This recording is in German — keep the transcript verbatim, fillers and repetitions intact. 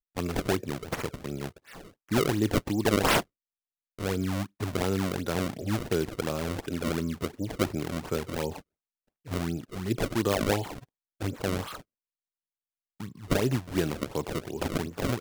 an Regenüberschwemmungen. Wie erlebst du das ähm, in, deinem, in deinem Umfeld vielleicht, in deinem beruflichen Umfeld auch? Ähm, erlebst du da auch einfach, weil die hier noch vollkommen groß sind,